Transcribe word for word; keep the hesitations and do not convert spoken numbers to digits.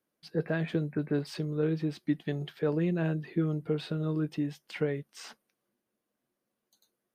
Attention to the similarities between feline and human personality traits.